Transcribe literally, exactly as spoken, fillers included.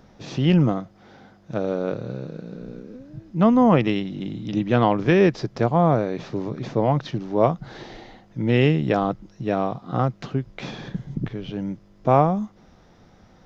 film. Euh, non, non, il est, il est bien enlevé, et cetera. Il faut, il faut vraiment que tu le vois. Mais il y a, un- il y a un truc que j'aime pas.